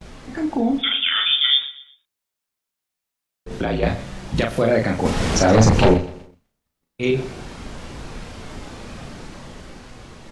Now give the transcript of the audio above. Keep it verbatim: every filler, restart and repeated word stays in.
Cancún. Playa, ya fuera de Cancún, ¿sabes? Que,